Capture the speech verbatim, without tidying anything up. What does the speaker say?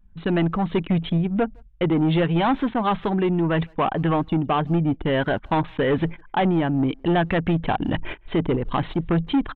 Semaine consécutive, des Nigérians se sont rassemblés une nouvelle fois devant une base militaire française à Niamey, la capitale. C'étaient les principaux titres